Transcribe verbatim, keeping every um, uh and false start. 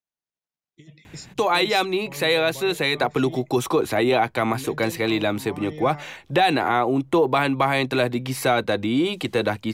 Untuk ayam ni, saya rasa saya tak perlu kukus kot. Saya akan masukkan sekali dalam saya punya kuah. Dan uh, untuk bahan-bahan yang telah digisar tadi, kita dah